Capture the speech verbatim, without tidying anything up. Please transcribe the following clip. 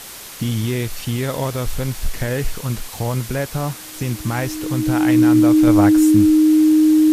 Die je vier oder fünf Kelch- und Kronblätter sind meist untereinander verwachsen.